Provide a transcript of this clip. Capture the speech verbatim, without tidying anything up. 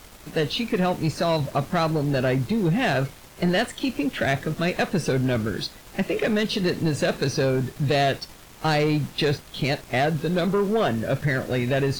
that she could help me solve a problem that I do have, and that's keeping track of my episode numbers. I think I mentioned it in this episode that I just can't add the number one, apparently. That is